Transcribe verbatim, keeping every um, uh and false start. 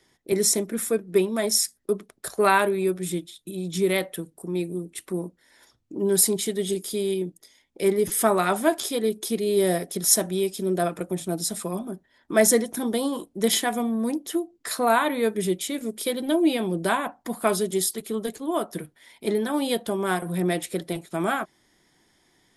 Ele sempre foi bem mais ob- claro e, objet e direto comigo, tipo, no sentido de que ele falava que ele queria, que ele sabia que não dava para continuar dessa forma, mas ele também deixava muito claro e objetivo que ele não ia mudar por causa disso, daquilo, daquilo outro. Ele não ia tomar o remédio que ele tem que tomar